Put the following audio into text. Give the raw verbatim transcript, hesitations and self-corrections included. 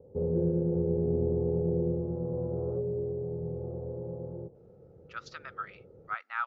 Just a memory. Right now